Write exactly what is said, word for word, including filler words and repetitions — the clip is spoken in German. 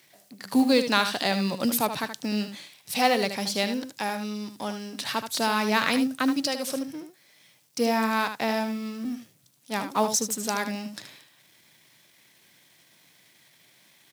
gegoogelt nach ähm, unverpackten Pferdeleckerchen ähm, und habe da ja einen Anbieter gefunden, der ähm, ja auch sozusagen